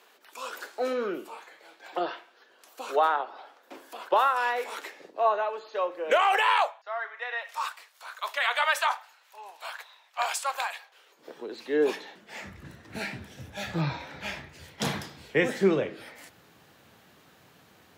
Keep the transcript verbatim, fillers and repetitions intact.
Fuck. Mm. Fuck, I got that. Uh, Fuck. Wow. Fuck. Bye. Fuck. Oh, that was so good. No, no! Sorry, we did it. Fuck. Fuck. Okay, I got my stuff. Oh. Fuck. Uh, stop that. That was good. It's too late.